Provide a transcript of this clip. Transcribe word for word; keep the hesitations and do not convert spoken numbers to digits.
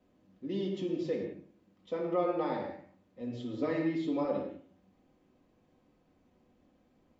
Lee Chun Seng, Chandran Nair, and Suzairhe Sumari.